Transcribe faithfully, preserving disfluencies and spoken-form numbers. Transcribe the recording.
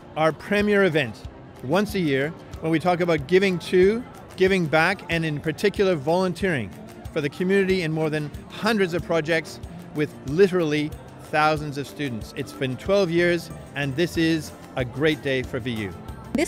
our premier event once a year when we talk about giving to, giving back, and in particular volunteering for the community in more than hundreds of projects with literally thousands of students. It's been twelve years, and this is a great day for V U. This